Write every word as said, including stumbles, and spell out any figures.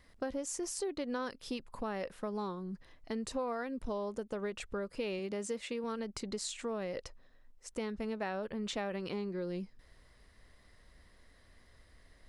But his sister did not keep quiet for long, and tore and pulled at the rich brocade as if she wanted to destroy it, stamping about and shouting angrily.